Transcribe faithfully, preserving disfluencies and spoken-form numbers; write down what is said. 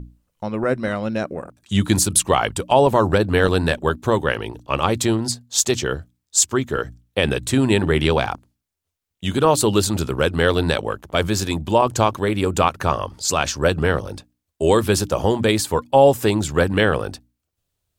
on the Red Maryland Network. You can subscribe to all of our Red Maryland Network programming on iTunes, Stitcher, Spreaker, and the TuneIn Radio app. You can also listen to the Red Maryland Network by visiting blogtalkradio.com slash Red Maryland or visit the home base for all things Red Maryland,